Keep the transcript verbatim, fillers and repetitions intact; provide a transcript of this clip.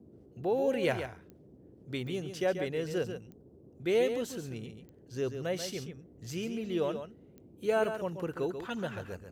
बरिया! बेनि ओंथिया बेनो जों बे बोसोरनि जोबनायसिम जि मिलियन इयारफ'नफोरखौ फान्नो हागोन।